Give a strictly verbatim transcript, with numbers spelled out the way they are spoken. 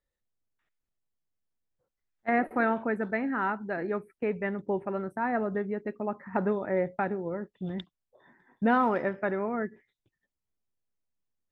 É, foi uma coisa bem rápida. E eu fiquei vendo o povo falando assim, ah, ela devia ter colocado é, firework, né? Não, é firework.